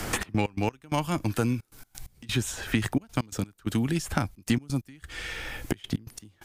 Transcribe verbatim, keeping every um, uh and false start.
morgen morgen machen und dann ist es vielleicht gut, wenn man so eine To-Do-List hat. Und die muss natürlich bestimmte